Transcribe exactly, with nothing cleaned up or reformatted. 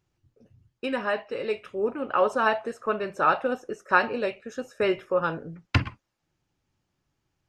Innerhalb der Elektroden und außerhalb des Kondensators ist kein elektrisches Feld vorhanden.